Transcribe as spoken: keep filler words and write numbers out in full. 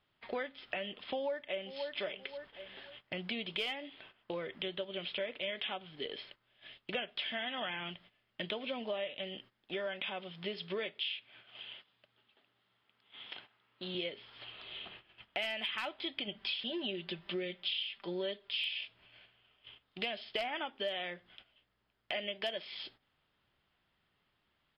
backwards and forward and forward, strike. Forward, and, and do it again, or do a double jump strike, and you're on top of this. You gotta turn around and double jump glide, and you're on top of this bridge. Yes. And how to continue the bridge glitch? You're gonna stand up there, and you gotta